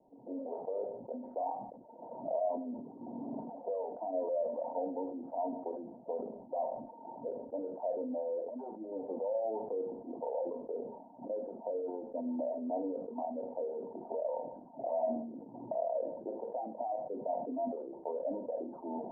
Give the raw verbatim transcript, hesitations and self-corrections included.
first and shot. Um, so kind of a home movie, found footage sort of stuff that's going to cut in there. Interviews with all sorts of people, all of the major players and, and many of the minor players as well. Um, uh, it's a fantastic documentary for anybody who